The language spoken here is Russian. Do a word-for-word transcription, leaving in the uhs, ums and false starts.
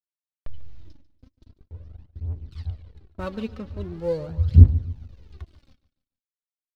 Фабрика футбола.